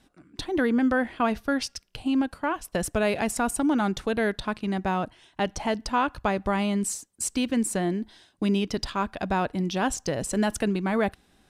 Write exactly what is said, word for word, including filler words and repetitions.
I'm trying to remember how I first came across this, but I, I saw someone on Twitter talking about a TED Talk by Brian Stevenson, We Need to Talk About Injustice. And that's going to be my rec-